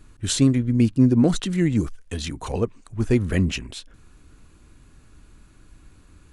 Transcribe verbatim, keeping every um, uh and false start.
You seem to be making the most of your youth, as you call it, with a vengeance.